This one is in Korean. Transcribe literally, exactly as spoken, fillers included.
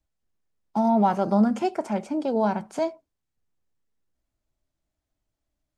어, 맞아. 너는 케이크 잘 챙기고 알았지?